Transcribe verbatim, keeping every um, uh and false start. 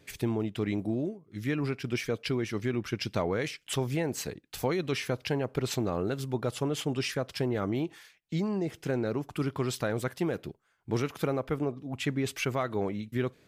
w tym monitoringu, wielu rzeczy doświadczyłeś, o wielu przeczytałeś. Co więcej, twoje doświadczenia personalne wzbogacone są doświadczeniami innych trenerów, którzy korzystają z Actimetu. Bo rzecz, która na pewno u ciebie jest przewagą i wielokrotnie